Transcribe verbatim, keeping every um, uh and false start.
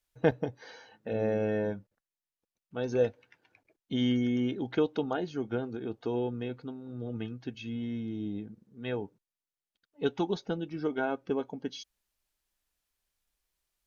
É, mas é. E o que eu tô mais jogando, eu tô meio que num momento de. Meu, eu tô gostando de jogar pela competição.